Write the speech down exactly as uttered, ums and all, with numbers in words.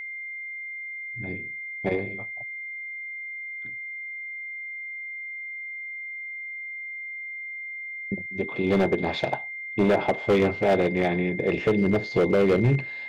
أيوه أيوه. دي كلنا بنعشقها. لا حرفيا فعلا يعني الفيلم نفسه والله جميل.